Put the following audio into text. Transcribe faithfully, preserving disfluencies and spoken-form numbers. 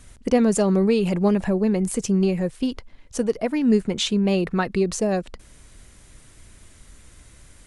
The demoiselle Marie had one of her women sitting near her feet, so that every movement she made might be observed.